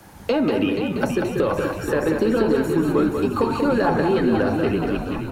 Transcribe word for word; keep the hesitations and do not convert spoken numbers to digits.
Emery aceptó, se retiró del fútbol y cogió las riendas del equipo.